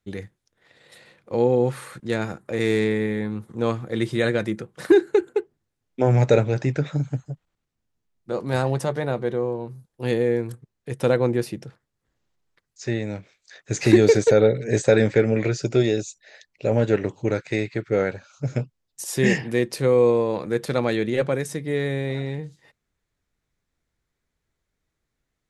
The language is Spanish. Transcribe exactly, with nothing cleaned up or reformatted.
Le- Uf, ya. eh, no, elegiría al gatito. Vamos a matar a un gatito. No, me da mucha pena, pero eh, estará con Diosito. Sí, no. Es que yo sé estar, estar enfermo el resto de tu vida es la mayor locura que, que puede haber. Sí, de hecho, de hecho la mayoría parece que